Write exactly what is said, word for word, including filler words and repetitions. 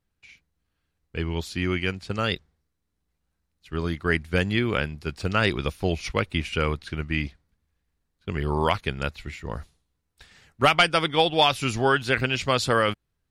Maybe we'll see you again tonight. It's really a great venue, and uh, tonight with a full Shwekey show, it's going to be it's going to be rocking, that's for sure. Rabbi David Goldwasser's words, Zecher Nishmas Harav